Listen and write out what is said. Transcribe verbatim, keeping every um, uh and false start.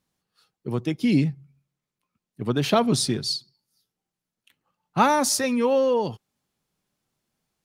Eu vou ter que ir. Eu vou deixar vocês. Ah, Senhor!